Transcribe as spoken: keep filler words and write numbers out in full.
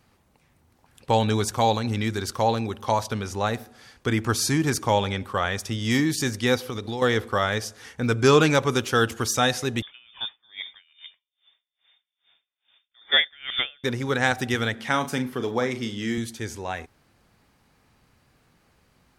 Paul knew his calling. He knew that his calling would cost him his life, but he pursued his calling in Christ. He used his gifts for the glory of Christ and the building up of the church precisely because that he would have to give an accounting for the way he used his life.